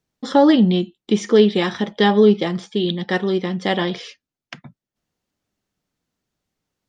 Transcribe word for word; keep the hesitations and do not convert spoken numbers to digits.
Diolch o oleuni disgleiriach ar daflwyddiant dyn ac arlwyddiant eraill.